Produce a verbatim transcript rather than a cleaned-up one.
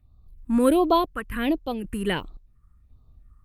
मोरोबा पठाण पंक्तीला.